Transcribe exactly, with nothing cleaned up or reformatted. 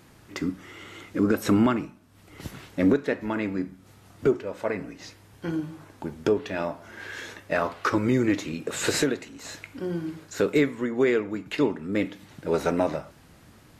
to, and we got some money. And with that money, we built our wharenui. Mm. We built our our community facilities. Mm. So every whale we killed meant there was another